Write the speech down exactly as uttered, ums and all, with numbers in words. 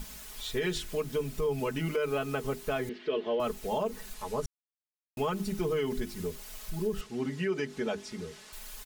শেষ পর্যন্ত মডিউলার রান্নাঘরটা ইনস্টল হওয়ার পর আমার রোমাঞ্চিত হয়ে উঠেছিল, পুরো স্বর্গীয় দেখতে লাগছিল।